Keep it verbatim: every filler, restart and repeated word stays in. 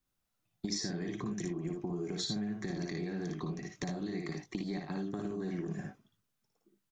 Isabel contribuyó poderosamente a la caída del condestable de Castilla Álvaro de Luna.